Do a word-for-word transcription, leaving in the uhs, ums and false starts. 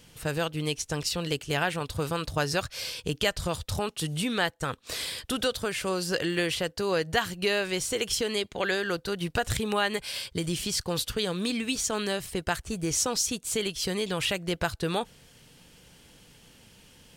en faveur d'une extinction de l'éclairage entre vingt-trois heures et quatre heures trente du matin. Tout autre chose, le château d'Argueuve est sélectionné pour le loto du patrimoine. L'édifice construit en mille huit cent neuf fait partie des cent sites sélectionnés dans chaque département.